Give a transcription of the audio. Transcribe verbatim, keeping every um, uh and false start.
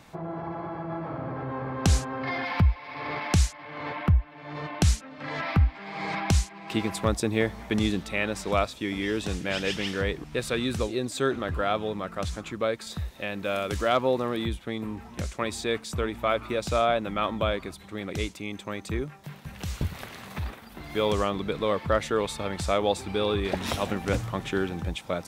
Keegan Swenson here. Been using Tannus the last few years and man, they've been great. Yes, I use the insert in my gravel and my cross country bikes. And uh, the gravel normally use between you know, twenty-six, thirty-five P S I, and the mountain bike is between like eighteen, twenty-two. Be able to run a little bit lower pressure while still having sidewall stability and helping prevent punctures and pinch flats.